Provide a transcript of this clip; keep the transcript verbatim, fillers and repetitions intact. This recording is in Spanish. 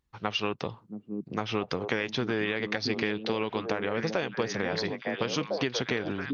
En absoluto, en absoluto. Que de hecho te diría que casi que todo lo contrario. A veces también puede ser así. Por eso pienso que el,